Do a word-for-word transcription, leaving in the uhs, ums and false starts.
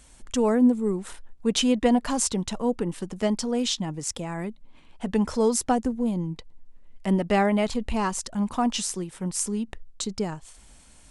door in the roof, which he had been accustomed to open for the ventilation of his garret, had been closed by the wind, and the baronet had passed unconsciously from sleep to death.